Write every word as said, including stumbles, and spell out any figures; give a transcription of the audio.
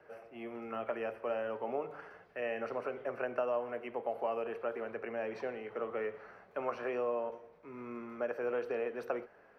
y una calidad fuera de lo común. Eh, nos hemos enfrentado a un equipo con jugadores prácticamente de primera división y creo que hemos sido mmm, merecedores de, de esta victoria.